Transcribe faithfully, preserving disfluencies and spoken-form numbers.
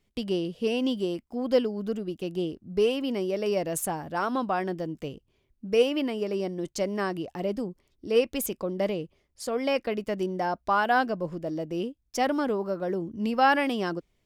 ಹೊಟ್ಟಿಗೆ ಹೇನಿಗೆ ಕೂದಲು ಉದುರುವಿಕೆಗೆ ಬೇವಿನ ಎಲೆಯ ರಸ ರಾಮಬಾಣದಂತೆ ಬೇವಿನ ಎಲೆಯನ್ನು ಚೆನ್ನಾಗಿ ಅರೆದು ಲೇಪಿಸಿಕೊಂಡರೆ ಸೊಳ್ಳೆ ಕಡಿತದಿಂದ ಪಾರಾಗಬಹುದಲ್ಲದೆ ಚರ್ಮರೋಗಗಳು ನಿವಾರಣೆಯಾಗು.